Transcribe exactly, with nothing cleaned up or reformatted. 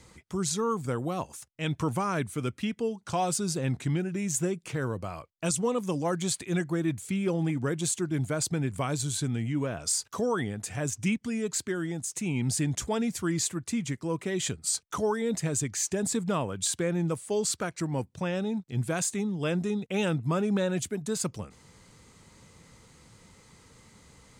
preserve their wealth, and provide for the people, causes, and communities they care about. As one of the largest integrated fee-only registered investment advisors in the U S, Corient has deeply experienced teams in twenty-three strategic locations. Corient has extensive knowledge spanning the full spectrum of planning, investing, lending, and money management discipline.